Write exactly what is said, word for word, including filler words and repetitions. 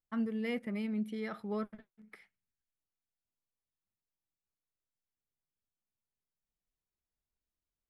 الحمد لله تمام. انتي ايه اخبارك؟